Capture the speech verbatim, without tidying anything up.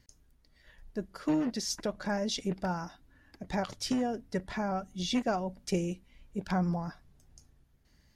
Le coût de stockage est bas, à partir de par gigaoctet et par mois.